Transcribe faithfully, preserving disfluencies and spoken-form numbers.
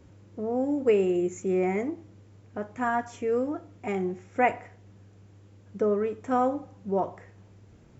Woon Wah Siang Rita Chao and Frank Dorrington Ward